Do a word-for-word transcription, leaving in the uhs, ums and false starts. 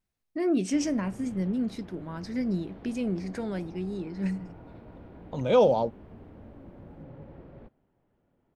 那你这是拿自己的命去赌吗？就是你，毕竟你是中了一个亿，就是哦，没有啊，